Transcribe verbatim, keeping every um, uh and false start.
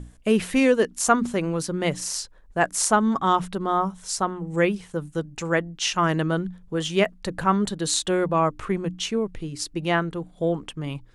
A fear that something was amiss, that some aftermath, some wraith of the dread Chinaman was yet to come to disturb our premature peace, began to haunt me.